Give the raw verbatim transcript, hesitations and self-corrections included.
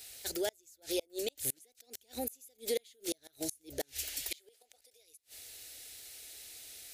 Ardoise et soirées animées vous attendent quarante-six avenue de la Chaumière à Ronces-les-Bains.